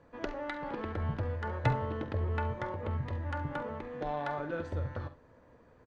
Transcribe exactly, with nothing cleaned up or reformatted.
बालसखा